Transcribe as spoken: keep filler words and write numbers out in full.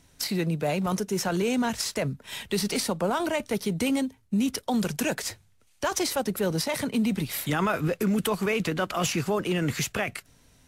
er niet bij, want het is alleen maar stem. Dus het is zo belangrijk dat je dingen niet onderdrukt. Dat is wat ik wilde zeggen in die brief. Ja, maar u moet toch weten dat als je gewoon in een gesprek